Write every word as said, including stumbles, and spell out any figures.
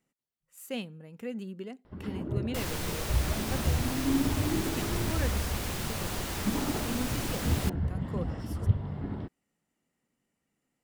Sembra incredibile che nel duemilaventi sia ancora discutibile e non si sia raggiunta ancora una